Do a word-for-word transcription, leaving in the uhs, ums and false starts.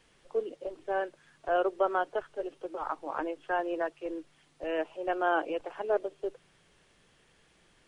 كل إنسان ربما تختلف طباعه عن الثاني، لكن حينما يتحلى بالصدق